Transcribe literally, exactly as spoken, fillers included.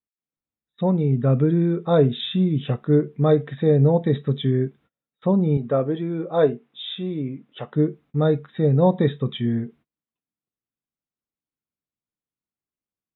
ソニー ダブリューアイシーひゃく マイク性能テスト中。ソニー ダブリューアイシーひゃく マイク性能テスト中。